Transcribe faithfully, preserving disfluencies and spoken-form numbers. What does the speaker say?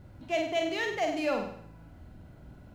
Que entendió, entendió.